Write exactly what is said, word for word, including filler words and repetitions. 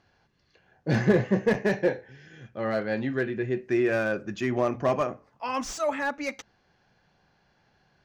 All right, man. You ready to hit the uh, the G one proper? Oh, I'm so happy.